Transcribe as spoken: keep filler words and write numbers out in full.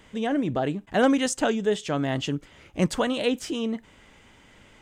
the enemy, buddy. And let me just tell you this, Joe Manchin. In twenty eighteen,